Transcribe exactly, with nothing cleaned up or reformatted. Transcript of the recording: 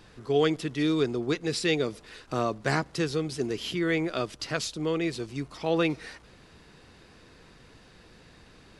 going to do in the witnessing of uh, baptisms, in the hearing of testimonies, of you calling